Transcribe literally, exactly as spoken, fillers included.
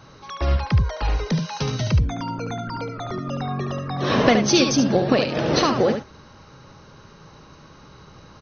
本届进博会跨国